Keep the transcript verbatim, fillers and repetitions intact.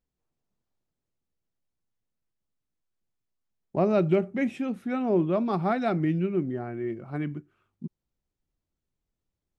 Valla dört beş yıl falan oldu ama hala memnunum yani. Hani